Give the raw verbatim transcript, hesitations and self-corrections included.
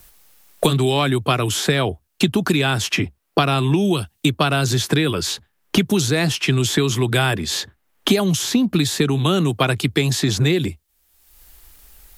Quando olho para o céu, que tu criaste, para a lua e para as estrelas, que puseste nos seus lugares, que é um simples ser humano para que penses nele?